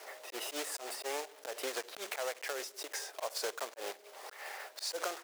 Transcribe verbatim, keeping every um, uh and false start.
This is something that is a key characteristic of the company. The second